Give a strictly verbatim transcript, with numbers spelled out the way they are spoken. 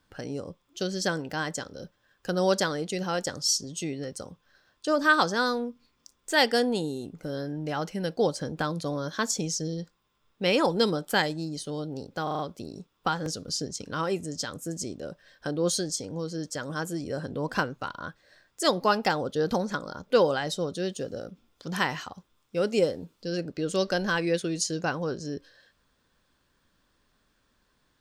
朋友，就是像你刚才讲的，可能我讲了一句他会讲十句那种，就他好像在跟你可能聊天的过程当中呢，他其实没有那么在意说你到底发生什么事情，然后一直讲自己的很多事情，或是讲他自己的很多看法啊，这种观感我觉得通常啦，对我来说我就会觉得不太好，有点就是比如说跟他约出去吃饭，或者是